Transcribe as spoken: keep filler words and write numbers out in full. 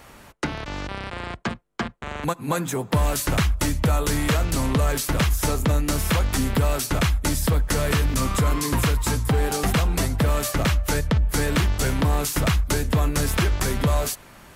Manđo pasta, Italiano lifestyle, saznana svaki gazda i svaka jednočanica četvero znamen kasta. Fe, Felipe Massa, B dvanaest je preglas.